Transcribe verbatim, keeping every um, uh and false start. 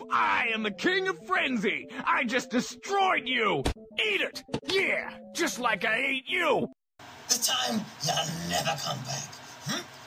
I am the King of Frenzy! I just destroyed you! Eat it! Yeah! Just like I ate you! The time you'll never come back. Hmm?